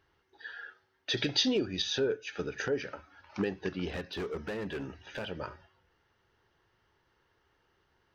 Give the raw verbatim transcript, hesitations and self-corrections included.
To continue his search for the treasure meant that he had to abandon Fatima.